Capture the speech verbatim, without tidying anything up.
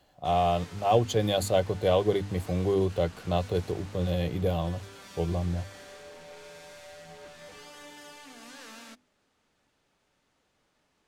a naučenia sa, ako tie algoritmy fungujú, tak na to je to úplne ideálne, podľa mňa.